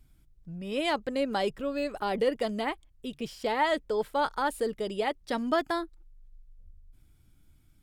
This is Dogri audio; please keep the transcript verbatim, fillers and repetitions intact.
में अपने माइक्रोवेव आर्डर कन्नै इक शैल तोह्फा हासल करियै चंभत आं।